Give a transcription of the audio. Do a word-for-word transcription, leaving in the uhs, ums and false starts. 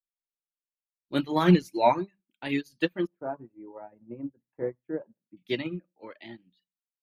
When the line is long, I use a different strategy where I name the character at the beginning or end.